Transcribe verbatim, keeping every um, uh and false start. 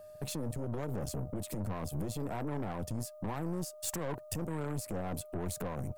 into a blood vessel, which can cause vision abnormalities, blindness, stroke, temporary scabs, or scarring.